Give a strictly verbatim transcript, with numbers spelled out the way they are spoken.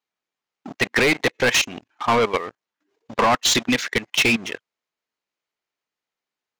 The Great Depression, however, brought significant changes.